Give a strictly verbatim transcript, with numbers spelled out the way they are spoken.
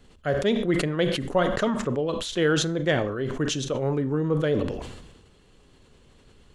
I think we can make you quite comfortable upstairs in the gallery, which is the only room available.